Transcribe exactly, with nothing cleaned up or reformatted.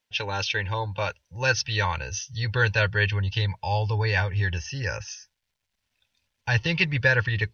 last train home, but let's be honest, you burnt that bridge when you came all the way out here to see us. I think it'd be better for you to